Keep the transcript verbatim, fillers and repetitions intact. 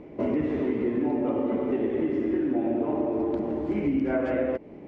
Invece che del mondo a tutte le chiese del mondo, di vivere